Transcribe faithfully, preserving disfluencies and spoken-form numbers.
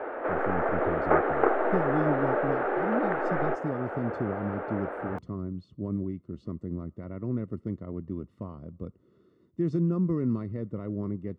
four times open. Yeah, well, you wait, wait. I don't know. See, that's the other thing, too. I might do it four times one week or something like that. I don't ever think I would do it five, but there's a number in my head that I want to get